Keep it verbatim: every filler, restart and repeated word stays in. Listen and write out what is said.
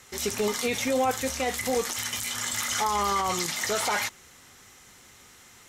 You can, if you want, you can put um just a